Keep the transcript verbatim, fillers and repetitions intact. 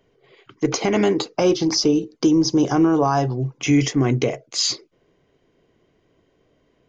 The tenement agency deems me unreliable due to my debts.